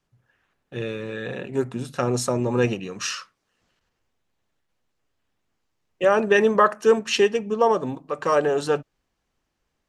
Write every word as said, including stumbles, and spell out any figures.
Ee, gökyüzü tanrısı anlamına geliyormuş. Yani benim baktığım şeyde bulamadım. Mutlaka hani özel.